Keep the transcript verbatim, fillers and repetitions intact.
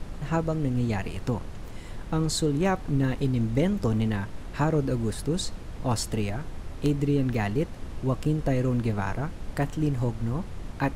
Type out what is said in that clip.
habang nangyayari ito. Ang sulyap na inimbento ni na Harold Augustus, Austria, Adrian Galit, Joaquin Tyrone Guevara, Kathleen Hogno, at